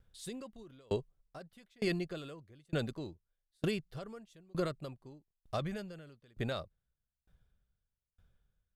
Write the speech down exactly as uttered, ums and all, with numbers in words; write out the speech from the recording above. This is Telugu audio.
సింగపూర్లో అధ్యక్ష ఎన్నికలలో గెలిచినందుకు శ్రీ థర్మన్ షణ్ముగరత్నంకు అభినందనలు తెలిపిన